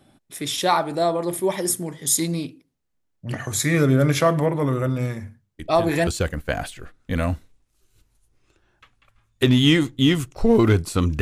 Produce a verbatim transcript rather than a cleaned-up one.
في الشعب ده برضه في واحد اسمه الحسيني. الحسيني ده بيغني شعبي برضه ولا بيغني ايه؟ اه بيغني. A second faster, you know. And you've you've quoted some